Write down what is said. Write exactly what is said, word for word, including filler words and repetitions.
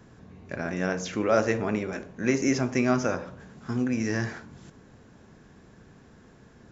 ya lah ya lah it's true lah save money but at least eat something else ah hungry sia